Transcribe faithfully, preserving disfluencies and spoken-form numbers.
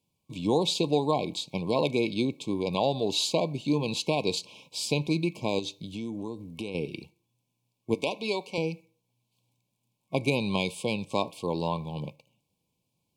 your civil rights and relegate you to an almost subhuman status simply because you were gay. Would that be okay? Again, my friend thought for a long moment.